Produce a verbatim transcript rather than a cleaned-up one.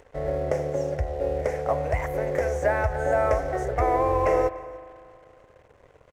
I'm laughing 'cause I've lost all